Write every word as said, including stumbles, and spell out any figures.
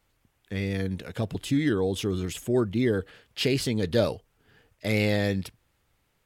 and a couple two-year-olds, so there's four deer chasing a doe. And